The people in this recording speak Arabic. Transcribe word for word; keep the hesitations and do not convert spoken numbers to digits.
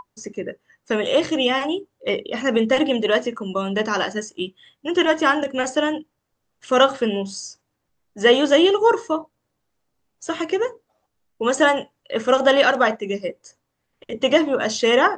كده. فمن الاخر يعني احنا بنترجم دلوقتي الكومباوندات على اساس ايه؟ ان انت دلوقتي عندك مثلا فراغ في النص زيه زي الغرفة، صح كده؟ ومثلا الفراغ ده ليه اربع اتجاهات، اتجاه بيبقى الشارع